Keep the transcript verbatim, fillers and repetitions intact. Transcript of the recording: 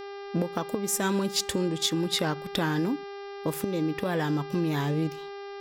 bw'okakubisaamu ekitundu kimu kya kutaano ofuna emitwalo amakumi abiri.